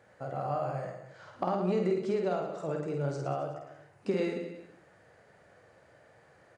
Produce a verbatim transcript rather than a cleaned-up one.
रहा है। आप ये देखिएगा ख़वातीन हज़रात कि